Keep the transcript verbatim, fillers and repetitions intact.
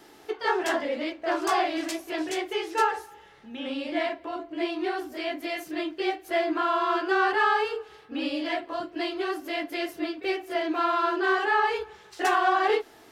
Tam radīt, tam lai visiem priecīgs gars, mīļie putniņus dzied dziesmiņ pieceļ manā rai, mīļie putniņus dzied dziesmiņ pieceļ manā rai, trāri.